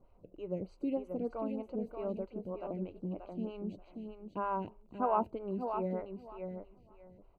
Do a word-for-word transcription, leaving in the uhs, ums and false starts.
either students either that are going into the field or people that are making a change, uh, how often you hear